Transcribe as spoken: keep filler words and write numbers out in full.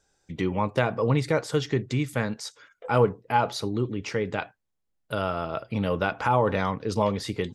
You do want that. But when he's got such good defense, I would absolutely trade that, uh, you know, that power down as long as he could